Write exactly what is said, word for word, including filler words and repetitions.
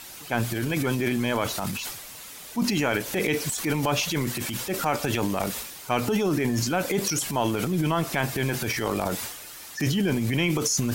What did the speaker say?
kentlerine gönderilmeye başlanmıştı. Bu ticarette Etrüsklerin başlıca müttefiki de Kartacalılardı. Kartacalı denizciler Etrüsk mallarını Yunan kentlerine taşıyorlardı. Sicilya'nın güneybatısında